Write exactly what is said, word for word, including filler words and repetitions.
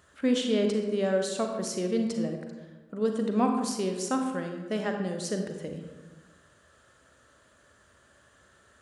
appreciated the aristocracy of intellect, but with the democracy of suffering they had no sympathy.